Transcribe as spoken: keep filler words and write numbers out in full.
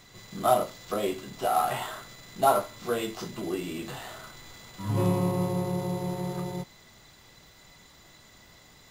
I'm not afraid to die. Not afraid to bleed.